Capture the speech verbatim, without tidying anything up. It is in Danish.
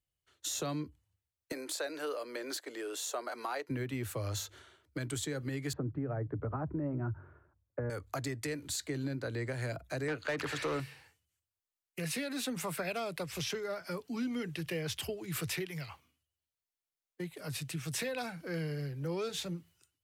som en sandhed om menneskelivet, som er meget nyttige for os, men du ser dem ikke som direkte beretninger, øh, og det er den skelnen, der ligger her. Er det rigtigt forstået? Jeg ser det som forfattere, der forsøger at udmønte deres tro i fortællinger. Ikke? Altså, de fortæller øh, noget, som